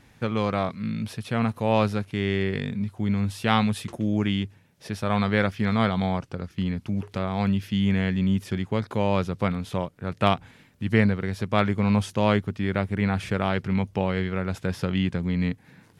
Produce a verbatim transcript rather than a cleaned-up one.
Allora, mh, se c'è una cosa che, di cui non siamo sicuri se sarà una vera fine o no, è la morte alla fine, tutta, ogni fine è l'inizio di qualcosa, poi non so, in realtà dipende, perché se parli con uno stoico ti dirà che rinascerai prima o poi e vivrai la stessa vita, quindi